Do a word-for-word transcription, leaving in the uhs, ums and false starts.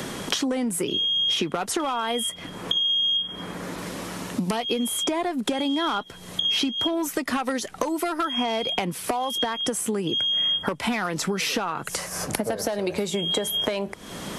Lindsay. She rubs her eyes, but instead of getting up, she pulls the covers over her head and falls back to sleep. Her parents were shocked. It's upsetting because you just think